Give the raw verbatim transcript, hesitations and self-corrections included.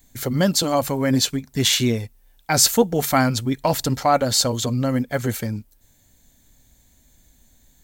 for Mental Health Awareness Week this year. As football fans, we often pride ourselves on knowing everything.